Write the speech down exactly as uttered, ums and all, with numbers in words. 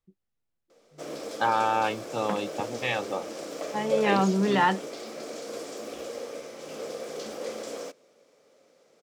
Ah, então, aí tá vendo, ó. Aí, É ó, isso que. humilhado.